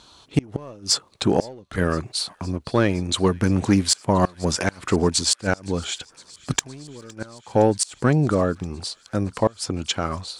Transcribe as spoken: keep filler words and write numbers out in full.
He was, to all appearance, on the plains where Ben Cleave's farm was afterwards established, between what are now called Spring Gardens and the parsonage house.